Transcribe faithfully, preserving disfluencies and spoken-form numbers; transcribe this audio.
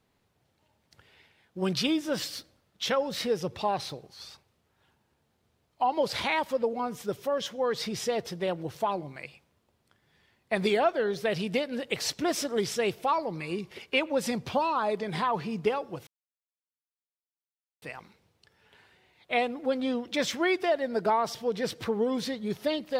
When Jesus chose his apostles, almost half of the ones, the first words he said to them were, "Follow me." And the others that he didn't explicitly say, "Follow me," it was implied in how he dealt with them. And when you just read that in the gospel, just peruse it, you think that